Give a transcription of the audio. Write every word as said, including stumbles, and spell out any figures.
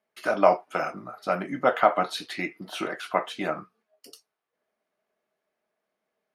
nicht erlaubt werden, seine Überkapazitäten zu exportieren.